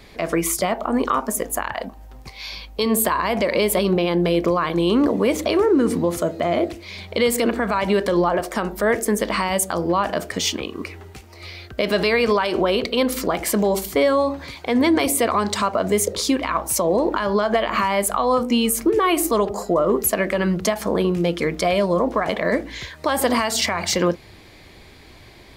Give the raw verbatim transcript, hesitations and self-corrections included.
every step on the opposite side. Inside, there is a man-made lining with a removable footbed. It is going to provide you with a lot of comfort since it has a lot of cushioning. They have a very lightweight and flexible fill, and then they sit on top of this cute outsole. I love that it has all of these nice little quotes that are going to definitely make your day a little brighter. Plus, it has traction with